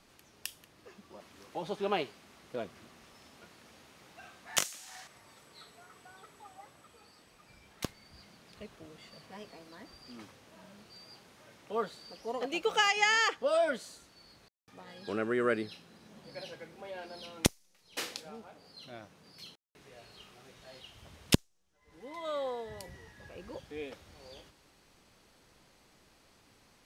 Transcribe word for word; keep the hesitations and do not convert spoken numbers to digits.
Osos gamay. Tuan. Ay po siya. Lahi kay man? Hmm. Horse. Hindi ko kaya! Horse! Bye. Whenever you're ready. Ah. Wow! Pakaigo. Sige.